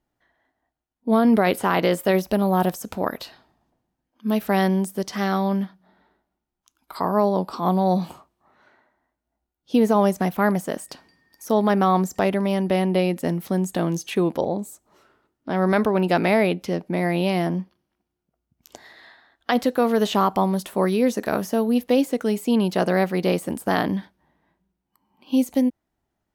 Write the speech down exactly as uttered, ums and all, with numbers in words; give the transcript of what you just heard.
One bright side is there's been a lot of support. My friends, the town, Carl O'Connell. He was always my pharmacist. Sold my mom Spider-Man Band-Aids and Flintstones chewables. I remember when he got married to Mary Ann. I took over the shop almost four years ago, so we've basically seen each other every day since then. He's been